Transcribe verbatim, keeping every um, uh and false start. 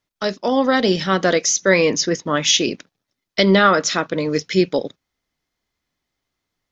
I've already had that experience with my sheep, and now it's happening with people.